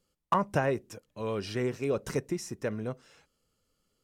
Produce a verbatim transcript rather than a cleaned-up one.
en tête a géré, a traité ces thèmes-là